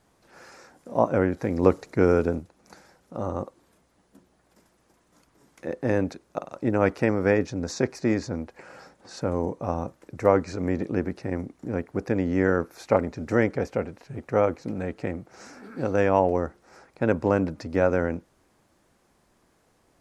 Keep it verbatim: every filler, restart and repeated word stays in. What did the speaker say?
everything looked good, and uh, and uh, you know, I came of age in the sixties, and so uh, drugs immediately became, like, within a year of starting to drink, I started to take drugs, and they came, you know, they all were kind of blended together, and